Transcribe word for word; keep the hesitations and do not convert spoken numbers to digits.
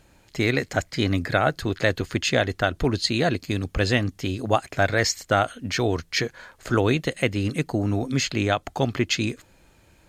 Tiel tat-tieni grad u tliet uffiċjali tal-pulizija li kienu preżenti waqt l-arrest ta' George Floyd qegħdin ikunu mixlija b'kompliċi